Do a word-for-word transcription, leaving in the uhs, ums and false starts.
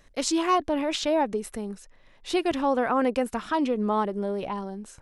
If she had but her share of these things, she could hold her own against a hundred Maud and Lily Allens.